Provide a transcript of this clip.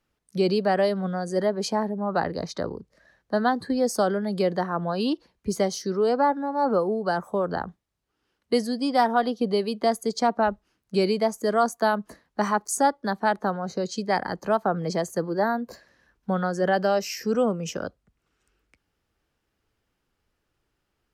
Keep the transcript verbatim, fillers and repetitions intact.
گری برای مناظره به شهر ما برگشته بود و من توی سالن گرد همایی پیش از شروع برنامه به او برخوردم. به زودی در حالی که دیوید دست چپم، گری دست راستم و هفتصد نفر تماشاچی در اطرافم نشسته بودند، مناظره داشت شروع می شد.